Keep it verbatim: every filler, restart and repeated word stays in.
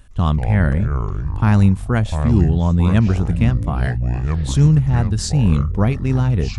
Tom Perry, piling fresh fuel on the embers of the campfire, soon had the scene brightly lighted